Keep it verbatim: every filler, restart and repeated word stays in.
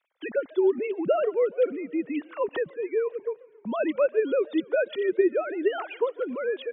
लेकिन चोरनी ઉદાર વળતર નીતિથી સાવચેત થઈ ગયો હતો. મારી પાસે લવચીકતા છે તે જાણીને આશ્વાસન મળે છે.